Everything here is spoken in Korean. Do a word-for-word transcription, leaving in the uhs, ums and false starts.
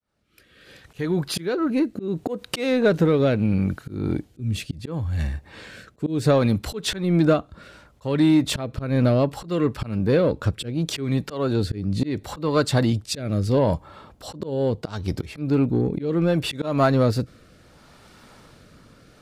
개국지가 그게 그 꽃게가 들어간 그 음식이죠. 예. 구사오님 포천입니다. 거리 좌판에 나와 포도를 파는데요. 갑자기 기온이 떨어져서인지 포도가 잘 익지 않아서 포도 따기도 힘들고 여름엔 비가 많이 와서